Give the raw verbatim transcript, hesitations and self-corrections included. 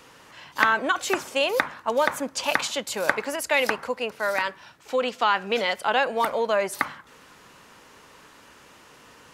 Um, not too thin. I want some texture to it because it's going to be cooking for around forty-five minutes. I don't want all those